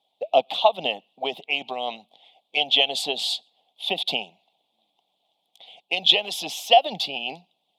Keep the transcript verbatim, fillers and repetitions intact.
a covenant with Abram in Genesis fifteen. In Genesis seventeen,